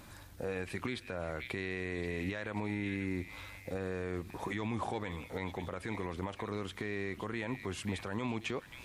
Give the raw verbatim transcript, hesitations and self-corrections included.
eh, ciclista que ya era muy eh, yo muy joven en comparación con los demás corredores que corrían, pues me extrañó mucho